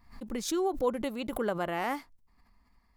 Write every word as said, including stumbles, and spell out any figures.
இப்படி ஷூவை போட்டுட்டு வீட்டுக்குள்ள வர?